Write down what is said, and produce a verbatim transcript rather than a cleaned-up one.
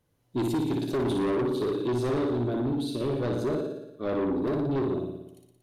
I tikkelt tamezwarut, iẓra iman-iw sɛiɣ azal ɣer ugdal-nniḍen.